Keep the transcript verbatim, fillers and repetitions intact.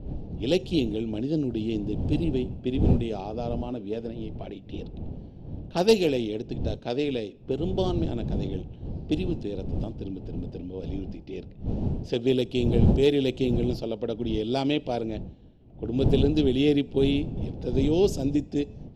இலக்கியங்கள் மனிதனுடைய இந்த பிரிவை பிரிவினுடைய ஆதாரமான வேதனையை பாடிட்டே இருக்கு. கதைகளை எடுத்துக்கிட்டால் கதைகளை பெரும்பான்மையான கதைகள் பிரிவு துயரத்தை தான் திரும்ப திரும்ப திரும்ப வலியுறுத்திக்கிட்டே இருக்கு. செவ்விலக்கியங்கள் பேரிலக்கியங்கள்னு சொல்லப்படக்கூடிய எல்லாமே பாருங்கள், குடும்பத்திலேருந்து வெளியேறி போய் எத்ததையோ சந்தித்து